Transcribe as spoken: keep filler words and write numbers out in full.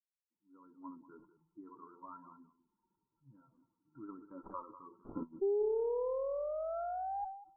We always wanted to be able to rely on, you know, really fast auto focus.